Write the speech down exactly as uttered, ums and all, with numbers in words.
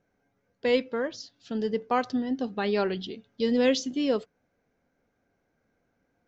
Papers from the Department of Biology, University of